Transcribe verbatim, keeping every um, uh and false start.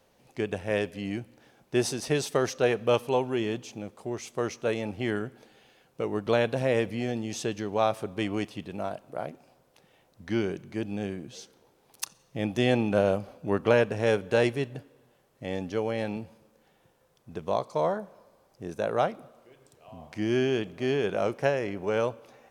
Good to have you. This is his first day at Buffalo Ridge, and of course, first day in here. But we're glad to have you, and you said your wife would be with you tonight, right? Good, good news. And then uh, we're glad to have David and Joanne Devakar. Is that right? Good, good, good. Okay, well,